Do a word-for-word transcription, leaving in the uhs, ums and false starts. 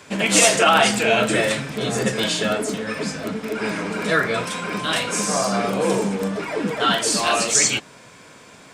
You can't die, Judge. Okay, he uses these shots here, so... There we go. Nice. Oh. Nice. That's tricky.